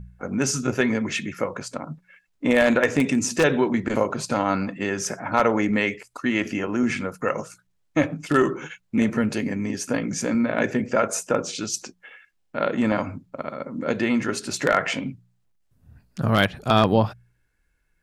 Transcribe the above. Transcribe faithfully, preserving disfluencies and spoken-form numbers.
And this is the thing that we should be focused on. And I think instead what we've been focused on is how do we make create the illusion of growth through name printing and these things. And I think that's that's just, uh, you know, uh, a dangerous distraction. All right. Uh, well,